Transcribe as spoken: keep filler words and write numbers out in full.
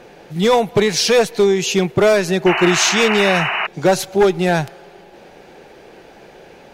днем, предшествующим празднику Крещения Господня,